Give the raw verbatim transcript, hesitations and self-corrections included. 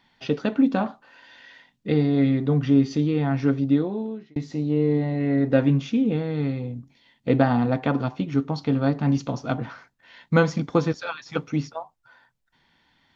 achèterai plus tard. Et donc j'ai essayé un jeu vidéo, j'ai essayé DaVinci et, et ben la carte graphique, je pense qu'elle va être indispensable. Même si le processeur est surpuissant.